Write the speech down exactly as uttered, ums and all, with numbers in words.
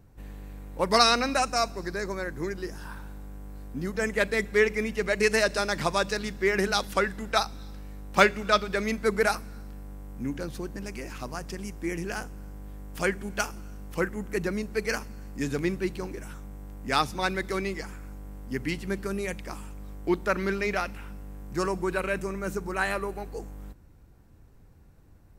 और बड़ा आनंद आता आपको कि देखो मैंने ढूंढ लिया। न्यूटन कहते हैं एक पेड़ के नीचे बैठे थे, अचानक हवा चली, पेड़ हिला, फल टूटा। फल टूटा तो जमीन पे गिरा। न्यूटन सोचने लगे हवा चली, पेड़ हिला, फल टूटा, फल टूट के जमीन पे गिरा, ये जमीन पे ही क्यों गिरा? ये आसमान में क्यों नहीं गया? ये बीच में क्यों नहीं अटका? उत्तर मिल नहीं रहा था। जो लोग गुजर रहे थे उनमें से बुलाया लोगों को,